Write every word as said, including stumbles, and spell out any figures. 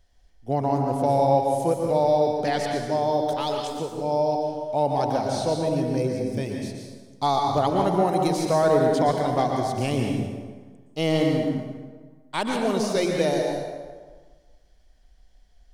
Going on in the fall, football, basketball, college football. Oh my gosh, so many amazing things. Uh, but I want to go on and get started in talking about this game. And I just want to say that